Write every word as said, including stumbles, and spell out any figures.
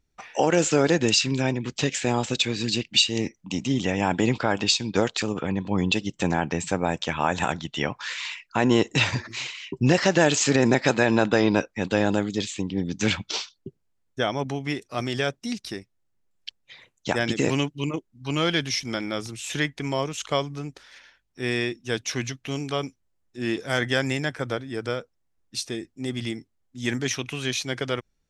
Orası öyle de şimdi hani bu tek seansa çözülecek bir şey de- değil ya. Yani benim kardeşim dört yıl hani boyunca gitti neredeyse, belki hala gidiyor. Hani Hı hı. ne kadar süre ne kadarına dayana, dayanabilirsin gibi bir durum. Ya ama bu bir ameliyat değil ki. Ya bir Yani de bunu bunu bunu öyle düşünmen lazım. Sürekli maruz kaldığın e, ya çocukluğundan e, ergenliğine kadar ya da işte ne bileyim yirmi beş otuz yaşına kadar